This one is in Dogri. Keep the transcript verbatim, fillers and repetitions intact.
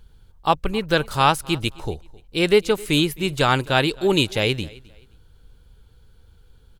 अपनी दरखास्त गी दिक्खो, एह्‌दे च फीस दी जानकारी होनी चाहिदी।